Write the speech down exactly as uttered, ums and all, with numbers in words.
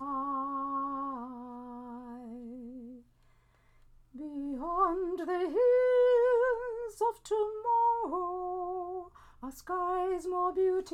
Beyond the hills of tomorrow are skies more beautiful.